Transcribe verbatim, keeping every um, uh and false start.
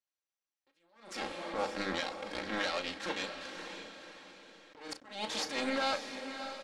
Well, in reality, you could. It's pretty interesting that